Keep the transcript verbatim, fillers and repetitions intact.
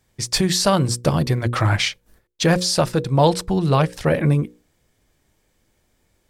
His two sons died in the crash. Jeff suffered multiple life-threatening